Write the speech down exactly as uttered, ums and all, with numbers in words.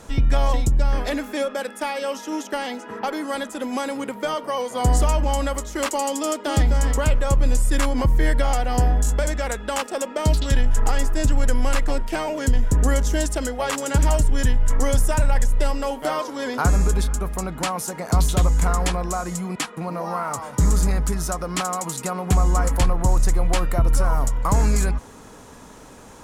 She go, in the field, better tie your shoestrings. I be running to the money with the Velcros on, so I won't ever trip on little things. Wrapped up in the city with my fear guard on. Baby got a don't tell her bounce with it. I ain't stingy with the money, come count with me. Real trends, tell me why you in the house with it. Real solid, I can stamp no vouch with me. I done built this shit up from the ground, second ounces out of pound when a lot of you went around. You was hearing pitches out the mound, I was gambling with my life on the road, taking work out of town. I don't need a